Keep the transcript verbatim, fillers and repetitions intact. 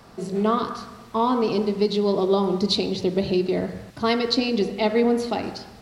It's not on the individual alone to change their behavior. Climate change is everyone's fight.